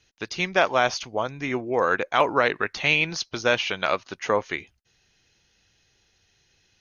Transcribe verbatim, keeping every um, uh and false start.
The team that last won the award outright retains possession of the trophy.